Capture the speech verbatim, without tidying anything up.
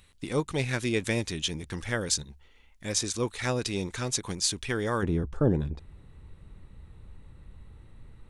The oak may have the advantage in the comparison, as his locality and consequent superiority are permanent.